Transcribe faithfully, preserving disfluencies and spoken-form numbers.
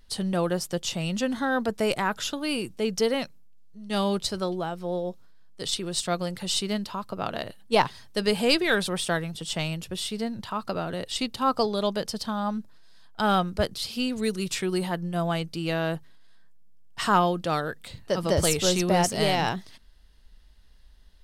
to notice the change in her, but they actually, they didn't know to the level that she was struggling because she didn't talk about it. Yeah. The behaviors were starting to change, but she didn't talk about it. She'd talk a little bit to Tom, um, but he really, truly had no idea how dark that of a place was she bad. was in. Yeah.